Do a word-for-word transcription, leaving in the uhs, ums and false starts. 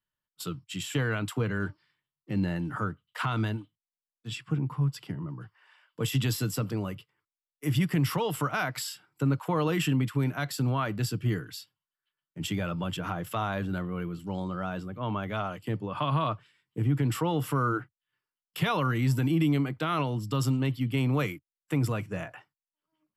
So she shared it on Twitter, and then her comment, did she put in quotes? I can't remember. But she just said something like, if you control for X, then the correlation between X and Y disappears. And she got a bunch of high fives, and everybody was rolling their eyes and like, oh my God, I can't believe, ha ha. If you control for calories, then eating at McDonald's doesn't make you gain weight. Things like that.